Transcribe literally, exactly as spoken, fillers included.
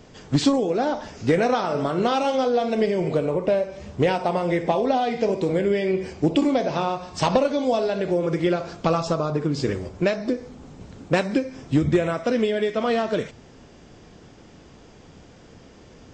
විසුරුවලා general මන්නාරන් අල්ලන්න මෙහෙයුම් කරනකොට මෙයා තමන්ගේ පවුල ආයිතවතුන් වෙනුවෙන් උතුරුමැද හා සබරගමු අල්ලන්නේ කොහොමද කියලා පළාත් සභා දෙක විසිරෙවුවා. නැද්ද? නැද්ද? යුද්ධ යන අතරේ මේ වැඩේ තමයි යා කළේ.